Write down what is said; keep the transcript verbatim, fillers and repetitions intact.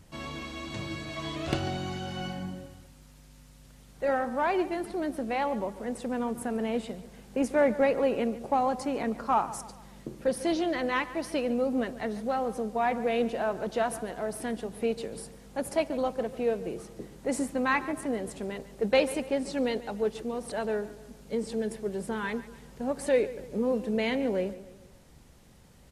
There are a variety of instruments available for instrumental insemination. These vary greatly in quality and cost. Precision and accuracy in movement, as well as a wide range of adjustment, are essential features. Let's take a look at a few of these. This is the Mackensen instrument, the basic instrument of which most other instruments were designed. The hooks are moved manually.